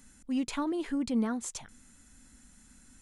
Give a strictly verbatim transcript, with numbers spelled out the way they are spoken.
Will you tell me who denounced him?